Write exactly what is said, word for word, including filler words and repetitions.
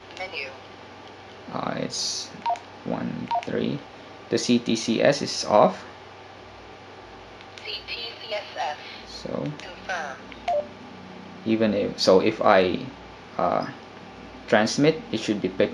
Menu. Uh, it's one three. The C T C S is off. C T C S S. So confirm. Even if so, if I uh, transmit, it should be picked